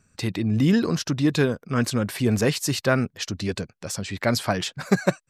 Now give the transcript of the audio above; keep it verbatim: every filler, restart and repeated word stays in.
in Lille und studierte neunzehnhundertvierundsechzig dann, studierte, das ist natürlich ganz falsch,